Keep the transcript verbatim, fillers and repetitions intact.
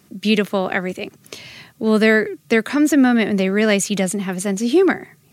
beautiful, everything. Well, there there comes a moment when they realize he doesn't have a sense of humor.